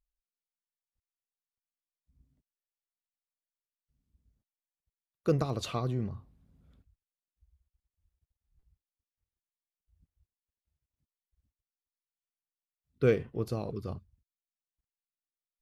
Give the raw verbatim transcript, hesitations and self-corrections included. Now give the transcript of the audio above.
更大的差距吗？对，我知道，我知道。